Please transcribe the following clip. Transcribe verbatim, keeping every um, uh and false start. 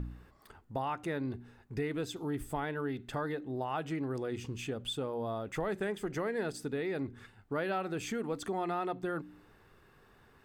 Bakken Davis Refinery target lodging relationship. So, uh, Troy, thanks for joining us today. And right out of the chute, what's going on up there?